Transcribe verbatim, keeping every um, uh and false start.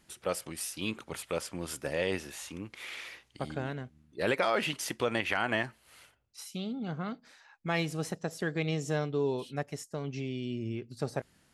os próximos cinco, para os próximos dez, assim. E Bacana. é legal a gente se planejar, né? Sim, aham. Mas você está se organizando na questão de, do seu